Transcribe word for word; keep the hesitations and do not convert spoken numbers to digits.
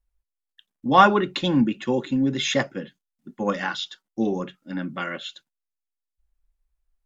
"Why would a king be talking with a shepherd?" the boy asked, awed and embarrassed.